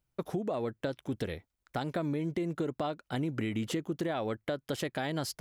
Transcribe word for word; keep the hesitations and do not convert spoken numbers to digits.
खूब आवडटात कुत्रे, तांकां मेन्टेन करपाक आनी ब्रिडीचे कुत्रे आवडटात तशें कांय नासता.